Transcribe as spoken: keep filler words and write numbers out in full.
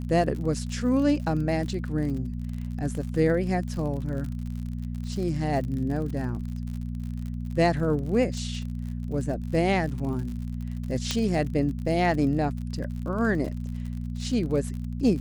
that it was truly a magic ring, as the fairy had told her. She had no doubt that her wish was a bad one, that she had been bad enough to earn it. She was